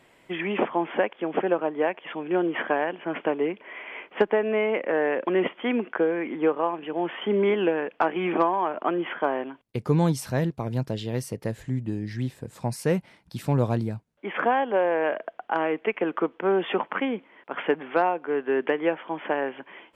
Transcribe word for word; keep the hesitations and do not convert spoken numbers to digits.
Juifs français qui ont fait leur Aliyah, qui sont venus en Israël s'installer. Cette année, euh, on estime qu'il y aura environ six mille arrivants euh, en Israël. Et comment Israël parvient à gérer cet afflux de Juifs français qui font leur Aliyah ? Israël euh, a été quelque peu surpris par cette vague de, d'Aliyah française.